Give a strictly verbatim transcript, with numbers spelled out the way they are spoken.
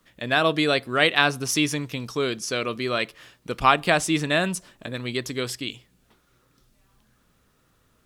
And that'll be like right as the season concludes. So it'll be like the podcast season ends and then we get to go ski.